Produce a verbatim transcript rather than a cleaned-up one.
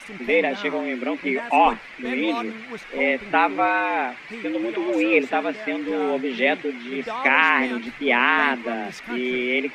dele, aí chegou um lembrão que ó, no índio, estava é, sendo muito ruim, ele estava sendo objeto de escárnio, de piada, e ele